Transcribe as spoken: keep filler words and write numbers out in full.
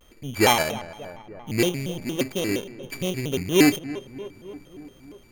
God, maybe the king, king the